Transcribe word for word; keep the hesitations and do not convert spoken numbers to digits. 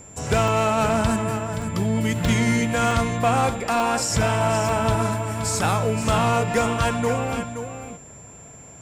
Dan ngumiti na ang pag-asa sa umagang anong